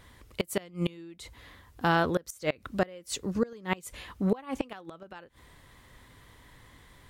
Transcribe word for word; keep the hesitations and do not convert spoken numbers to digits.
It's a nude uh, lipstick, but it's really nice. What I think I love about it,